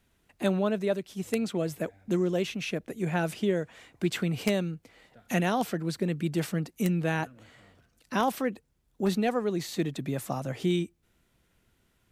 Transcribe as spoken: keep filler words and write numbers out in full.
And one of the other key things was that the relationship that you have here between him and Alfred was going to be different in that Alfred was never really suited to be a father. He